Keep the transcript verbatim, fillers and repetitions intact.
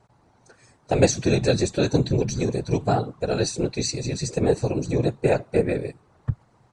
També s'utilitza el gestor de continguts lliure Drupal per a les notícies i el sistema de fòrums lliure P H P B B.